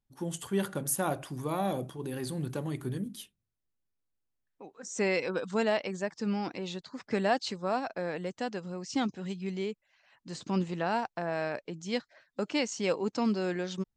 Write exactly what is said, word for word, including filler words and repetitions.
construire comme ça à tout va euh, pour des raisons notamment économiques. Oh, C'est euh, voilà exactement. Et je trouve que là, tu vois, euh, l'État devrait aussi un peu réguler de ce point de vue-là euh, et dire, OK, s'il y a autant de logements